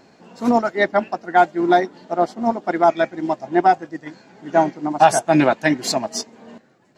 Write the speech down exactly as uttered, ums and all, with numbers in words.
सुनौलो एफएम पत्रकारज्यूलाई र सुनौलो परिवारलाई पनि म धन्यवाद दिँदै बिदा हुन्छु। नमस्कार। धन्यवाद। Thank you so much.